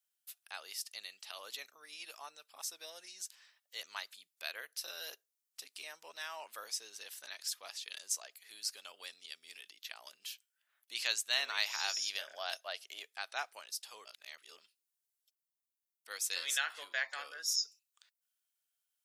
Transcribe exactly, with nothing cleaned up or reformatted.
at least an intelligent read on the possibilities, it might be better to to gamble now versus if the next question is like, who's gonna win the immunity challenge? Because then I have even let like at that point it's total nervulum. Versus, can we not go back goes. on this?